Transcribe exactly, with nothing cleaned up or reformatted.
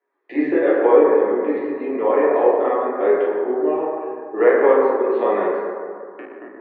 Dieser Erfolg ermöglichte ihm neue Aufnahmen bei Takoma Records und Sonet.